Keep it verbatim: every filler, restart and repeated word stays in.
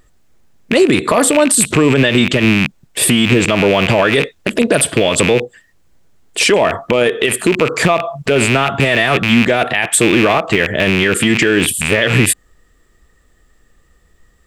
Maybe. Carson Wentz has proven that he can feed his number one target. I think that's plausible. Sure, but if Cooper Kupp does not pan out, you got absolutely robbed here, and your future is very